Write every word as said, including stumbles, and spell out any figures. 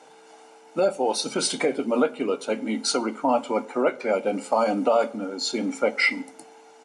Therefore, sophisticated molecular techniques are required to correctly identify and diagnose the infection.